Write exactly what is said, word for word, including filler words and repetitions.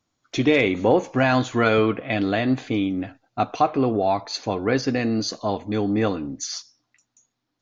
Today, both Browns Road and Llanfine are popular walks for residents of Newmilns.